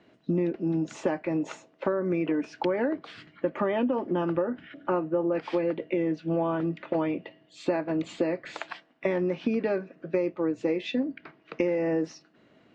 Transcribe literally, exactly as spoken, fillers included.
newton seconds per meter squared. The Prandtl number of the liquid is one point seven six, and the heat of vaporization is